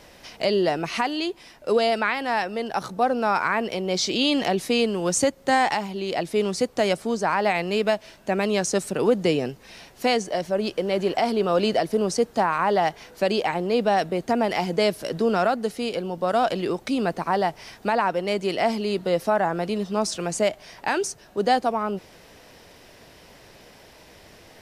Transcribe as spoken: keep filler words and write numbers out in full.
المحلي. ومعانا من أخبارنا عن الناشئين ألفين وستة، أهلي ألفين وستة يفوز على عنيبة ثمانية صفر وديا. فاز فريق النادي الأهلي مواليد ألفين وستة على فريق عنيبة بثمان أهداف دون رد في المباراة اللي أقيمت على ملعب النادي الأهلي بفرع مدينة نصر مساء أمس. وده طبعا